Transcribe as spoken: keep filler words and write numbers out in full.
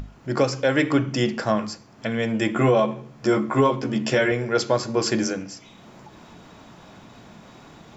Because every good deed counts, and when they grow up, they'll grow up to be caring, responsible citizens.